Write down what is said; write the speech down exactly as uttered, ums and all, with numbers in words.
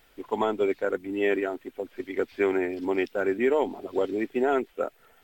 il Comando dei Carabinieri Antifalsificazione Monetaria di Roma, la Guardia di Finanza,